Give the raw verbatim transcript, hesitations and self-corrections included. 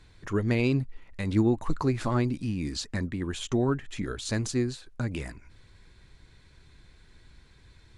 Remain, and you will quickly find ease and be restored to your senses again.